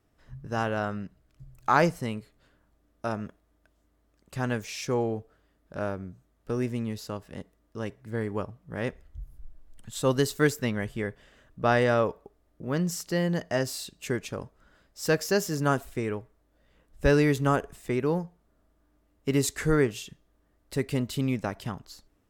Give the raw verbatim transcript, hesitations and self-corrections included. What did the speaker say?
that um, I think um, kind of show um, believing yourself in, like very well, right? So this first thing right here by uh, Winston S. Churchill. Success is not fatal. Failure is not fatal. It is courage to continue that counts.